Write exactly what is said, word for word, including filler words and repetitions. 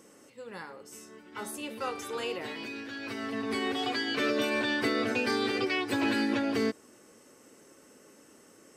Who knows? I'll see you folks later.